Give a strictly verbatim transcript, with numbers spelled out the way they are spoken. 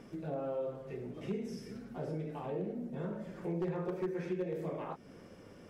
äh, den Kids, also mit allen, ja, und wir haben dafür verschiedene Formate.